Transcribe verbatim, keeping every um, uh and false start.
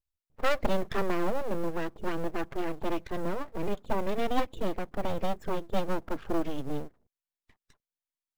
当店家maun mewakili bapia direkano, menekioneraria kiega por aire su equipo por fluido.